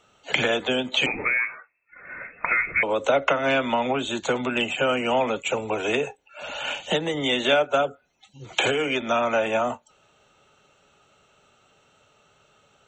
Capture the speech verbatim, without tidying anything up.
Ledon Watakanga Manguzi Tembulisha Yon Chumbari, and in Yajada Perginana.